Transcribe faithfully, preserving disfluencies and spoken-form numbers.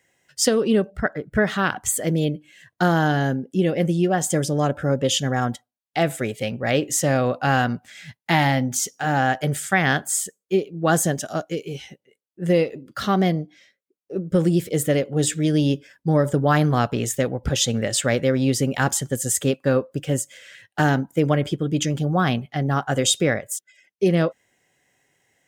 So, you know, per, perhaps, I mean, um, you know, in the U S, there was a lot of prohibition around everything, right? So, um, and uh, in France, it wasn't, uh, it, the common belief is that it was really more of the wine lobbies that were pushing this, right? They were using absinthe as a scapegoat because um, they wanted people to be drinking wine and not other spirits, you know.